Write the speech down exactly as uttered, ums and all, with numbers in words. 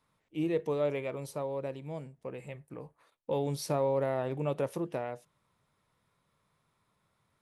y le puedo agregar un sabor a limón, por ejemplo, o un sabor a alguna otra fruta.